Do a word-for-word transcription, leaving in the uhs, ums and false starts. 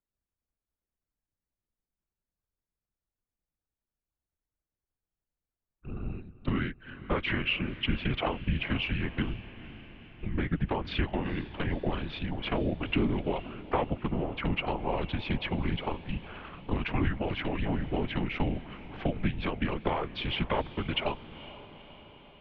嗯，对，那确实这些场地确实也跟每个地方气候很有关系。像我们这的话，大部分的网球场啊，这些球类场地，呃，除了羽毛球，因为羽毛球受风的影响比较大，其实大部分的场